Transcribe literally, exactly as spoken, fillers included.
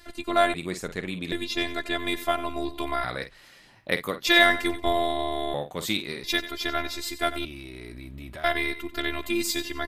particolari di questa terribile vicenda che a me fanno molto male. Ecco, c'è anche un po' così, eh, certo c'è la necessità di, di, di dare tutte le notizie, ci